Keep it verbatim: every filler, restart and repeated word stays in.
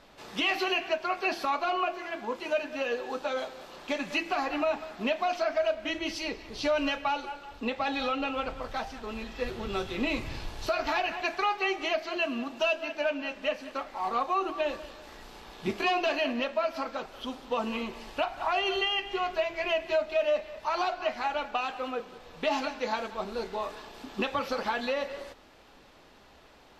देशले त्यत्रो चाहिँ सदनमा चाहिँ भोटी गरी उता के अरे जित्दाखेरिमा नेपाल सरकार र बीबीसी सेवा नेपाल नेपाली लन्डनबाट प्रकाशित हुने चाहिँ उ नदिने सरकार त्यत्रो चाहिँ देशले मुद्दा जितेर देशभित्र अरबौं रुपियाँ भित्राउँदाखेरि नेपाल सरकार चुप बस्ने र अहिले त्यो चाहिँ के अरे त्यो के अरे अलग देखाएर बाटोमा बेहालत देखाएर बस्ने नेपाल सरकारले